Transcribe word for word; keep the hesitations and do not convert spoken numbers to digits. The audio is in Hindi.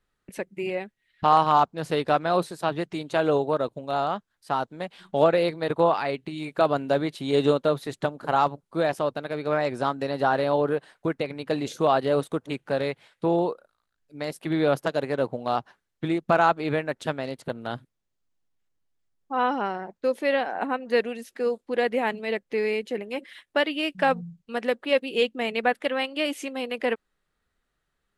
सकती है। हाँ हाँ, आपने सही कहा। मैं उस हिसाब से तीन चार लोगों को रखूंगा साथ में। और एक मेरे को आईटी का बंदा भी चाहिए, जो मतलब सिस्टम खराब, कोई ऐसा होता है ना कभी कभी एग्जाम देने जा रहे हैं और कोई टेक्निकल इशू आ जाए उसको ठीक करे। तो मैं इसकी भी व्यवस्था करके रखूंगा। प्लीज, पर आप इवेंट अच्छा मैनेज करना। हाँ हाँ, तो फिर हम जरूर इसको पूरा ध्यान में रखते हुए चलेंगे। पर ये कब, मतलब कि अभी एक महीने बाद करवाएंगे या इसी महीने